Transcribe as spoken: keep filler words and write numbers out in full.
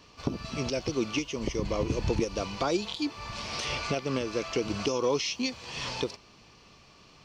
I dlatego dzieciom się opowiada bajki, natomiast jak człowiek dorośnie, to